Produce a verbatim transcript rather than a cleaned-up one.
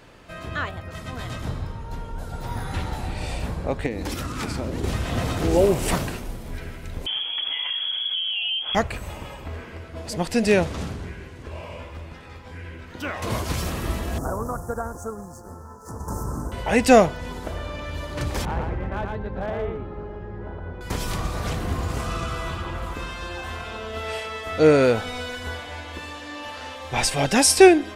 I have a plan. Okay. Das war... Oh, fuck. Fuck. Was macht denn der? Alter! Äh. Was war das denn?